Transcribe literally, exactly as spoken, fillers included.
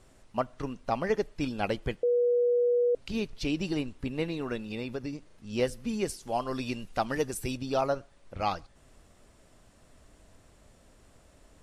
மற்றும் தமிழகத்தில் நடைபெற்ற முக்கிய செய்திகளின் பின்னணியுடன் இணைவது எஸ் பி எஸ் வானொலியின் தமிழக செய்தியாளர் ராஜ்.